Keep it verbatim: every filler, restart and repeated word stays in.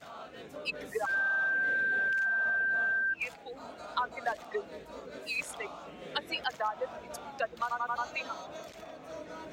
Exactly. ਇਹ ਬਹੁਤ ਅੱਗ ਲੱਗ ਗਈ। ਇਸ ਲਈ ਅਸੀਂ ਅਦਾਲਤ ਵਿੱਚ ਮੁਕੱਦਮਾ ਪਾਉਂਦੇ ਹਾਂ।